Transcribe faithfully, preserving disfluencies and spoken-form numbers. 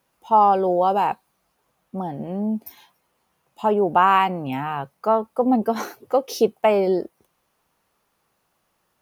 พอรู้ว่าแบบเหมือน พออยู่บ้าน อย่างเงี้ย ก็ ก็มัน ก็ ก็คิดไป